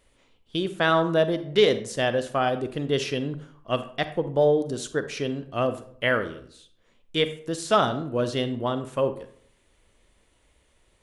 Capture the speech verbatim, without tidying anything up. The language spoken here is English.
He found that it did satisfy the condition of equable description of areas if the sun was in one focus.